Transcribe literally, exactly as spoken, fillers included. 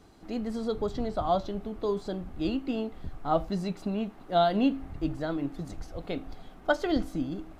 This is a question is asked in two thousand eighteen uh, physics NEET uh, NEET exam in physics. Okay, first we will see